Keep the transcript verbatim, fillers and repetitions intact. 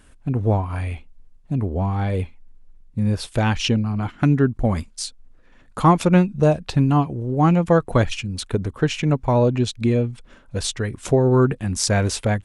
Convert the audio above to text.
and why, and why, in this fashion on a hundred points, confident that to not one of our questions could the Christian apologist give a straightforward and satisfactory